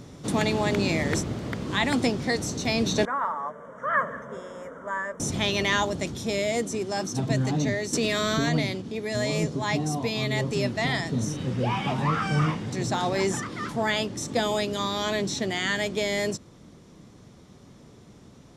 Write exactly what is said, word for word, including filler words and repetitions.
twenty-one years. I don't think Kurt's changed at all. He loves hanging out with the kids. He loves to put the jersey on, and he really likes being at the events. There's always pranks going on and shenanigans.